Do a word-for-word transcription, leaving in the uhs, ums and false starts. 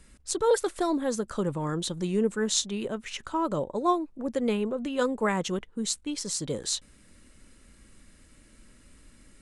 Suppose the film has the coat of arms of the University of Chicago, along with the name of the young graduate whose thesis it is.